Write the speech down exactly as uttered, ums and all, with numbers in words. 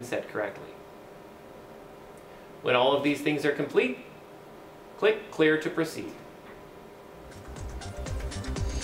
set correctly. When all of these things are complete, click Clear to proceed.